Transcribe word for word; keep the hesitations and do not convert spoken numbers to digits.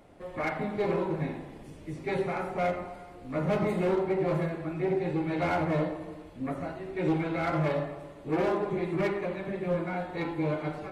party के लोग हैं, इसके साथ साथ मजहबी लोग भी जो है मंदिर के जिम्मेदार है, मसाजिद के जिम्मेदार है, लोगों को इन्वाइट करने में जो है ना एक अच्छा